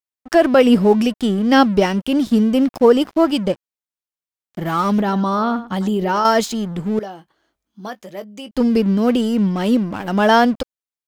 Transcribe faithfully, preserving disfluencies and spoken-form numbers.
Locker ಬಳಿ ಹೋಗ್ಲಿಕ್ಕಿ ನಾ ಬ್ಯಾಂಕಿನ್ ಹಿಂದಿನ್ ಖೋಲಿಗ್ ಹೋಗಿದ್ದೆ, ರಾಮ್ರಾಮಾ ಅಲ್ಲಿ ರಾಶಿ ಧೂಳ ಮತ್ ರದ್ದಿ ತುಂಬಿದ್ ನೋಡಿ ಮೈ ಮಳಮಳ ಅಂತು.